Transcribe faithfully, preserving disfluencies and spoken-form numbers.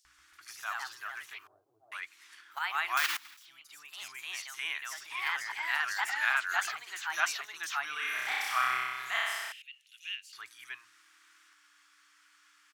Because that was another thing. Like, why, why do we keep doing his dance? You know, it doesn't matter. That's, matter. that's something that's really, that's something that's really uh, like even